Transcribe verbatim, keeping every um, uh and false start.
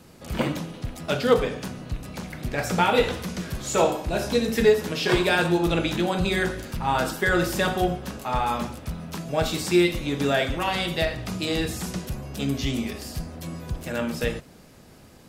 a drill bit. That's about it. So let's get into this. I'm gonna show you guys what we're gonna be doing here. Uh, it's fairly simple. Um, once you see it, you'll be like, Ryan, that is ingenious. And I'm gonna say,